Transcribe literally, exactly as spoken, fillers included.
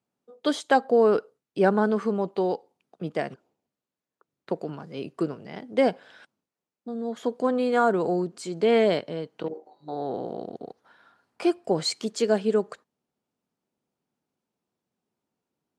ょっとしたこう、山の麓みたいなとこまで行くのね。で、その、そこにあるお家で、えっと、もう、結構敷地が広く